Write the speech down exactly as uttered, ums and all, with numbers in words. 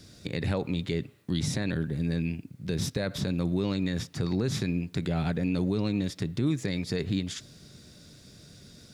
it helped me get recentered. And then the steps and the willingness to listen to God and the willingness to do things that he